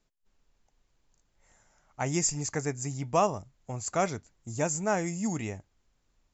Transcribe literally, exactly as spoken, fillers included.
а если не сказать заебало он скажет я знаю юрия